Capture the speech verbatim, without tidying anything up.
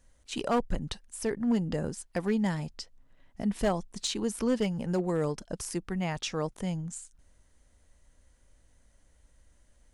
She opened certain windows every night and felt that she was living in the world of supernatural things.